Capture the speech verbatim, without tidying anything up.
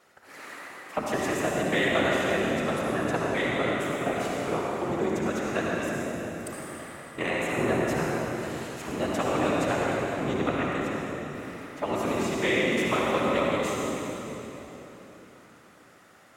삼칠칠사 님 매일 받으시는 있지만 삼 년 차도 매일 받으시고요. 고민도 있지만 진단이 있습니다. 예, 삼 년 차, 삼 년 차, 오 년 차 고민이만 할 때죠. 정수민 씨 매일 이십만 원 영이치.